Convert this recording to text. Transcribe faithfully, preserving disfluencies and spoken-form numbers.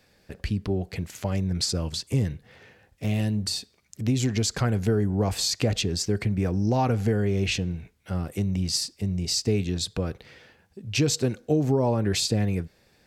that people can find themselves in. And these are just kind of very rough sketches. There can be a lot of variation uh, in these in these stages, but just an overall understanding of